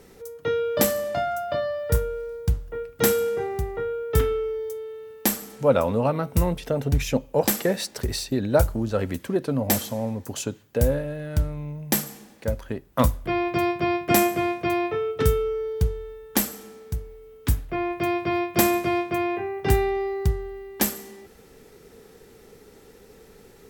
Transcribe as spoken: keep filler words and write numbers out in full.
Voilà, on aura maintenant une petite introduction orchestre et c'est là que vous arrivez tous les ténors ensemble pour ce thème. quatre et un.